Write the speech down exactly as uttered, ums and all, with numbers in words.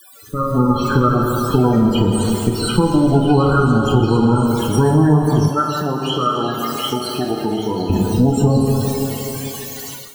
Światów słońców od wschodu w obuchają czerwone, zajmując znaczne obszary polskiego terytorium.